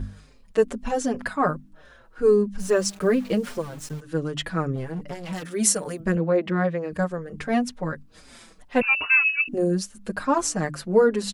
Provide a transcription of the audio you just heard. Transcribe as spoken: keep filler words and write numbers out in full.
that the peasant Karp, who possessed great influence in the village commune and had recently been away driving a government transport, had news that the Cossacks were destroying